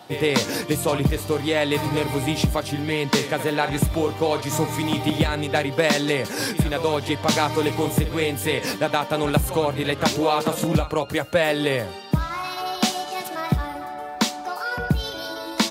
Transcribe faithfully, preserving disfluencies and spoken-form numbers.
Le solite storielle, ti nervosisci facilmente. Il casellario è sporco, oggi sono finiti gli anni da ribelle. Fino ad oggi hai pagato le conseguenze. La data non la scordi, l'hai tatuata sulla propria pelle.